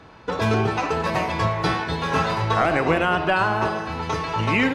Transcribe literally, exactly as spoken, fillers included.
Honey, when I die, you